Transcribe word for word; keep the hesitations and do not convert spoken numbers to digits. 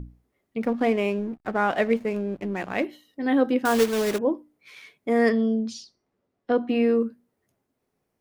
and complaining about everything in my life, and I hope you found it relatable, and hope you